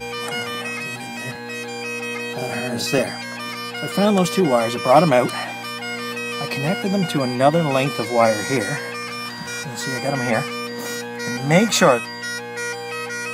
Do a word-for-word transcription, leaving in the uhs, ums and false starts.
There's there. So I found those two wires, I brought them out, I connected them to another length of wire here. You can see I got them here. And make sure